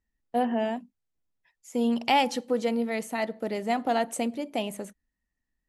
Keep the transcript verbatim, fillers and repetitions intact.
Aham. Sim, é, tipo, de aniversário, por exemplo, ela sempre tem essas.